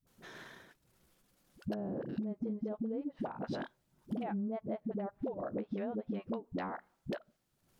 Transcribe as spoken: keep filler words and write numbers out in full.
uh, mensen in dezelfde levensfase. Ja. Net even daarvoor, weet je wel, dat je denkt, oh, daar, dat,